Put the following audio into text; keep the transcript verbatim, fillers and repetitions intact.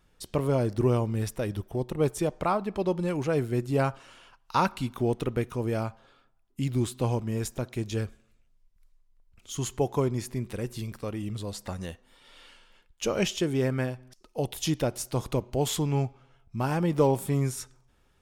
Z prvého aj druhého miesta idú quarterbacki a pravdepodobne už aj vedia, akí quarterbackovia idú z toho miesta, keďže sú spokojní s tým tretím, ktorý im zostane. Čo ešte vieme odčítať z tohto posunu? Miami Dolphins